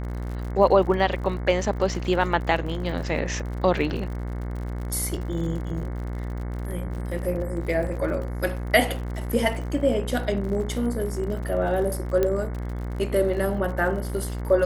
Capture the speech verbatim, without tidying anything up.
o, o alguna recompensa positiva matar niños. Es horrible. Sí. Ay, yo tengo que ir a psicólogo. Bueno, es que fíjate que de hecho hay muchos asesinos que van a los psicólogos y terminan matando a sus psicólogos